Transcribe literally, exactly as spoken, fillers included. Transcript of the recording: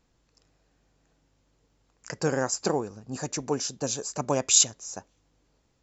которая расстроила не хочу больше даже с тобой общаться